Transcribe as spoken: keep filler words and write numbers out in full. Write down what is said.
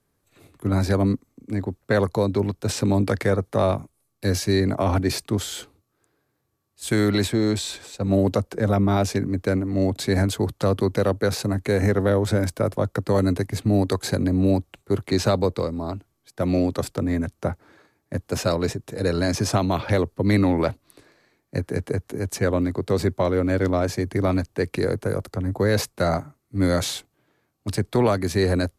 kyllähän siellä on niin kuin pelko on tullut tässä monta kertaa esiin, ahdistus, syyllisyys, sä muutat elämääsi, miten muut siihen suhtautuu. Terapiassa näkee hirveän usein sitä, että vaikka toinen tekisi muutoksen, niin muut pyrkii sabotoimaan sitä muutosta niin, että, että sä olisit edelleen se sama helppo minulle. Että et, et, et siellä on niinku tosi paljon erilaisia tilannetekijöitä, jotka niinku estää myös. Mutta sitten tullaankin siihen, että